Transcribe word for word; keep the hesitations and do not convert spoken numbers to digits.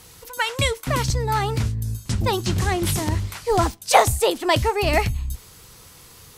for my new fashion line. Thank you, kind sir. You have just saved my career.